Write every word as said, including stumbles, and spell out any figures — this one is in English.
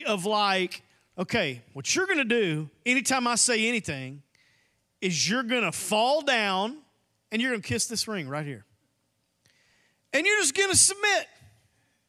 of like, okay, what you're going to do anytime I say anything is you're going to fall down and you're going to kiss this ring right here. And you're just going to submit.